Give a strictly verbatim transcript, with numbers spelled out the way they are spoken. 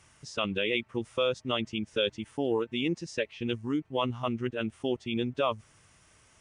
Sunday, April first, nineteen thirty-four, at the intersection of Route one hundred fourteen and Dove